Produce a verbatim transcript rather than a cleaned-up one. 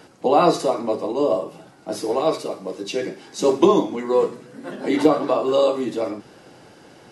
Well, I was talking about the love. I said, well, I was talking about the chicken. So boom, we wrote, are you talking about love? Or are you talking